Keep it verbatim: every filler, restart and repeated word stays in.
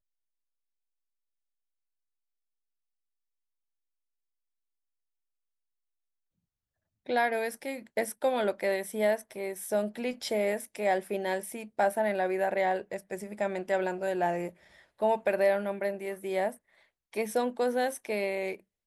Claro, es que es como lo que decías, que son clichés que al final sí pasan en la vida real, específicamente hablando de la de cómo perder a un hombre en diez días, que son cosas que